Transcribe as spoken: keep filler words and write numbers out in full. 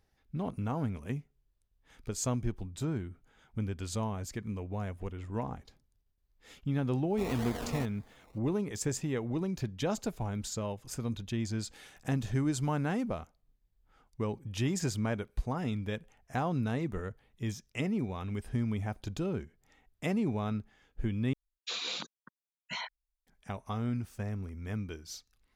Not knowingly, but some people do when their desires get in the way of what is right. You know, the lawyer in Luke ten, willing, it says here, willing to justify himself, said unto Jesus, "And who is my neighbor?" Well, Jesus made it plain that our neighbor is anyone with whom we have to do, anyone who needs our own family members.